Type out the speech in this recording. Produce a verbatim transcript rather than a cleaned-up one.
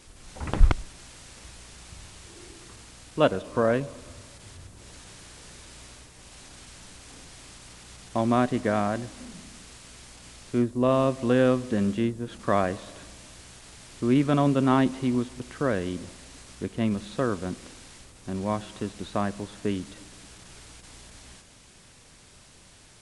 Let us pray. Almighty God, whose love lived in Jesus Christ, who even on the night he was betrayed became a servant and washed his disciples' feet,